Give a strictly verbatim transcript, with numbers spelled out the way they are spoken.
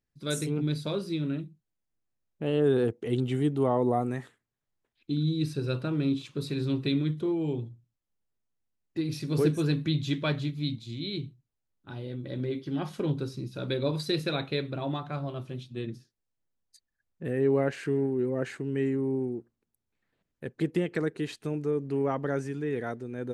Tu vai ter que Sim, comer sozinho, né? é, é individual lá, né? Isso, exatamente. Tipo assim, eles não têm muito. tem- Se você, por Pois, exemplo, pedir pra dividir, aí é, é meio que uma afronta, assim, sabe? É igual você, sei lá, quebrar o macarrão na frente deles. é, eu acho, eu acho meio. É porque tem aquela questão do, do abrasileirado, né?